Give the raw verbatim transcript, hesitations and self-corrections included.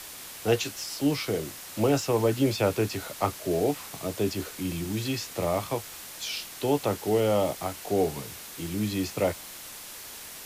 Значит, слушаем. Мы освободимся от этих оков, от этих иллюзий, страхов. Что такое оковы, иллюзии и страхи?